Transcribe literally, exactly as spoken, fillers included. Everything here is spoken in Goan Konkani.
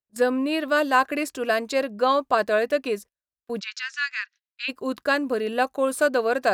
जमनीर वा लांकडी स्टूलांचेर गंव पातळतकीच पुजेच्या जाग्यार एक उदकान भरिल्लो कोळसो दवरतात.